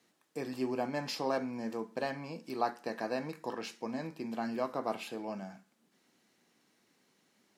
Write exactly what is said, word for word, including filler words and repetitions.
El lliurament solemne del premi i l'acte acadèmic corresponent tindran lloc a Barcelona.